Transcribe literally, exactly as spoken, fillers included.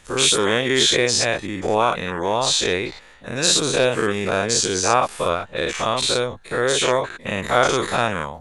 First orangutans had to be bought in raw state, and this was done for by Missus Alpha at Pombo, Curacao, and Cartocano.